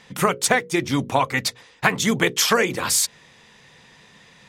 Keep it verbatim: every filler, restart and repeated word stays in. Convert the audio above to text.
protected you, Pocket, and you betrayed us.